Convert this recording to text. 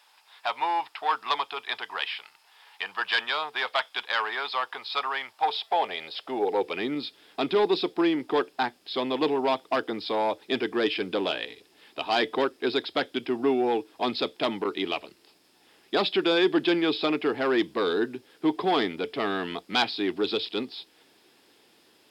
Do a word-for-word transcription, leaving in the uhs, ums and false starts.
have moved toward limited integration. In Virginia, the affected areas are considering postponing school openings until the Supreme Court acts on the Little Rock, Arkansas integration delay. The High Court is expected to rule on September eleventh. Yesterday, Virginia Senator Harry Byrd, who coined the term massive resistance,